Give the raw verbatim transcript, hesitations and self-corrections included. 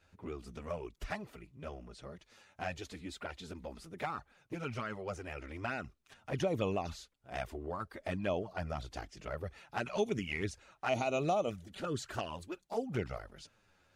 grills of the road. Thankfully, no one was hurt. Uh, just a few scratches and bumps of the car. The other driver was an elderly man. I drive a lot uh, for work, and no, I'm not a taxi driver. And over the years, I had a lot of close calls with older drivers.